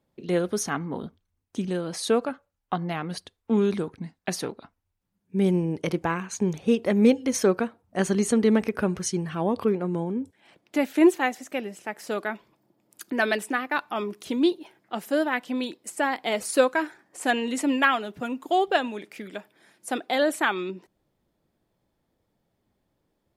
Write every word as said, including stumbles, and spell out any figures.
lavet på samme måde. De er lavet af sukker, og nærmest udelukkende af sukker. Men er det bare sådan helt almindelig sukker? Altså ligesom det, man kan komme på sin havregryn om morgenen? Der findes faktisk forskellige slags sukker. Når man snakker om kemi og fødevarekemi, så er sukker sådan ligesom navnet på en gruppe af molekyler, som alle sammen